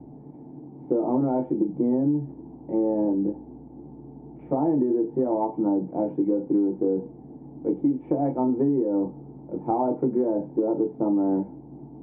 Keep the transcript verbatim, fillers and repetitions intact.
So I'm going to actually begin and try and do this, see how often I actually go through with this, but keep track on video of how I progress throughout the summer